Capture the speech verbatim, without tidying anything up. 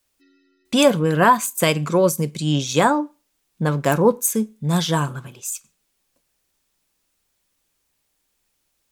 Первый раз царь Грозный приезжал, новгородцы нажаловались.